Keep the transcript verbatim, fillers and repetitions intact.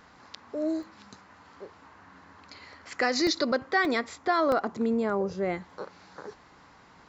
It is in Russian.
скажи чтобы таня отстала от меня уже